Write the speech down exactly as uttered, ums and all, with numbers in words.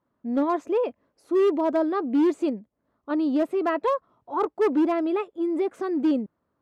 नर्सले सुई बदल्न बिर्सिन् अनि यसैबाट अर्को बिरामीलाई इन्जेक्सन दिइन्।